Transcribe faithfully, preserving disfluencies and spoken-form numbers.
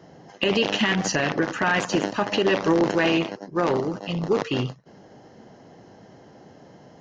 Eddie Cantor reprised his popular Broadway role in Whoopee!